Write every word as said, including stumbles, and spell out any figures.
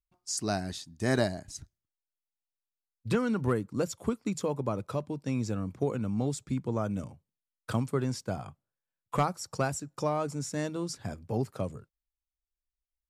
slash deadass. During the break, let's quickly talk about a couple things that are important to most people I know. Comfort and style. Crocs Classic Clogs and Sandals have both covered.